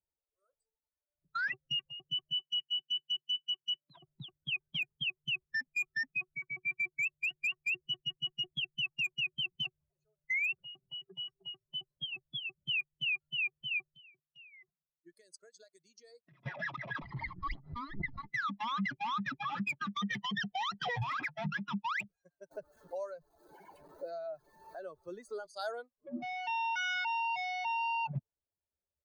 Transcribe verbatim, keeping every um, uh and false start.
You can scratch like a D J. Or, uh, I don't know, police alarm siren.